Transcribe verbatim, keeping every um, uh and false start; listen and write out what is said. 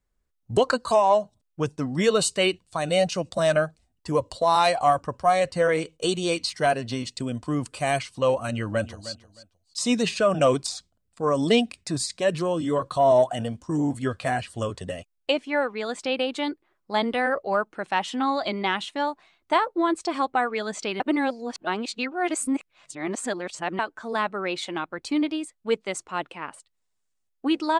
Book a call with the Real Estate Financial Planner to apply our proprietary eighty-eight strategies to improve cash flow on your rentals. See the show notes for a link to schedule your call and improve your cash flow today. If you're a real estate agent, lender, or professional in Nashville that wants to help our real estate collaboration opportunities with this podcast, we'd love